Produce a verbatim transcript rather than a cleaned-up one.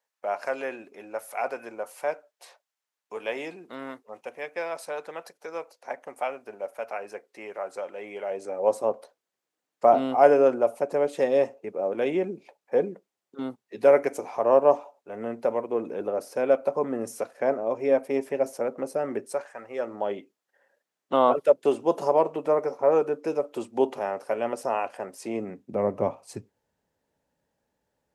فهخلي اللف عدد اللفات قليل. امم وانت كده كده عشان اوتوماتيك تقدر تتحكم في عدد اللفات، عايزة كتير، عايزة قليل، عايزة وسط. امم فعدد اللفات يا باشا ايه يبقى قليل. حلو. امم درجة الحرارة، لأن أنت برضو ال- الغسالة بتاخد من السخان، أو هي في في غسالات مثلا بتسخن هي المية، اه فأنت بتظبطها برضو درجة الحرارة دي بتقدر تظبطها، يعني تخليها مثلا على خمسين درجة ست